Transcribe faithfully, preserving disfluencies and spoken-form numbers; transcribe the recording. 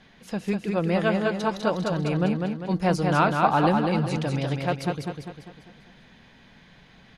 verfügt über mehrere Tochterunternehmen, um Personal vor allem in Südamerika zu rekrutieren.